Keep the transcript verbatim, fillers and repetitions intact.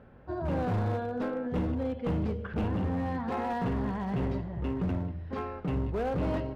making you cry. Well, it